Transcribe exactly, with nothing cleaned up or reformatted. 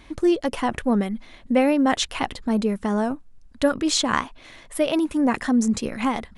Simply a kept woman. Very much kept, my dear fellow. Don't be shy. Say anything that comes into your head.